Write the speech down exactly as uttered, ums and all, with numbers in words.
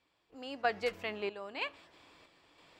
మీ budget ఫ్రెండ్లీలోనే